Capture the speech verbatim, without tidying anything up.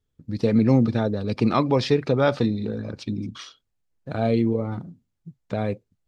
بتعمل لهم البتاع ده. لكن اكبر شركه بقى في ال في ال ايوه، بتاعت